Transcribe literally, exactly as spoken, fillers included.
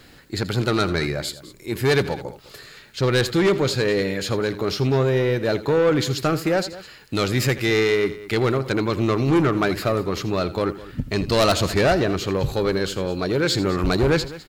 y se presentan unas medidas. Incidiré poco. Sobre el estudio, pues eh, sobre el consumo de, de alcohol y sustancias, nos dice que, que bueno, tenemos muy normalizado el consumo de alcohol en toda la sociedad, ya no solo jóvenes o mayores, sino los mayores,